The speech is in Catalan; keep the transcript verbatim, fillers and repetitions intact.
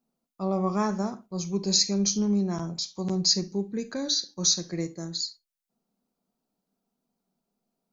A la vegada, les votacions nominals poden ser públiques o secretes.